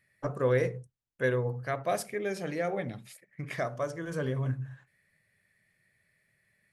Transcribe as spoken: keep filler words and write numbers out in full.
la probé, pero capaz que le salía buena, capaz que le salía buena.